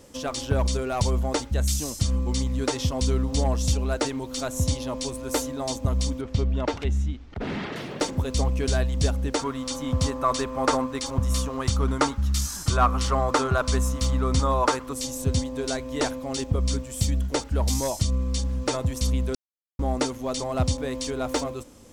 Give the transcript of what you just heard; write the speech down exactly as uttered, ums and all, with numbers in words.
Chargeur de la revendication, au milieu des chants de louanges sur la démocratie, j'impose le silence d'un coup de feu bien précis. On prétend que la liberté politique est indépendante des conditions économiques. L'argent de la paix civile au nord est aussi celui de la guerre quand les peuples du sud comptent leurs morts. L'industrie de l'aliment ne voit dans la paix que la fin de